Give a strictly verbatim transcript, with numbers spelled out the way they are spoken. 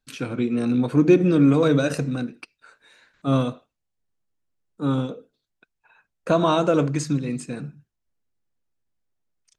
شهرين يعني المفروض ابنه اللي هو يبقى اخد ملك. اه. اه. كم عضلة في جسم الإنسان؟